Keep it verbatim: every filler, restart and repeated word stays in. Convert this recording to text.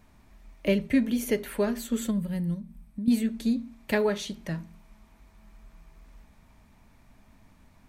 Elle publie cette fois sous son vrai nom, Mizuki Kawashita.